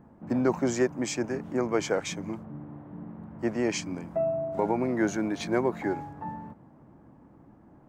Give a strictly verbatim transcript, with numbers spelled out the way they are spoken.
bin dokuz yüz yetmiş yedi yılbaşı akşamı. Yedi yaşındayım. Babamın gözünün içine bakıyorum.